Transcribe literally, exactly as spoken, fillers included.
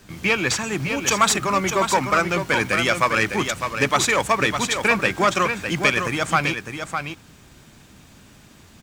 Bien le sale Bien mucho le más económico mucho más comprando económico en Peletería Fabra y Puig, de Paseo Fabra y Puig treinta y cuatro y Peletería Fanny.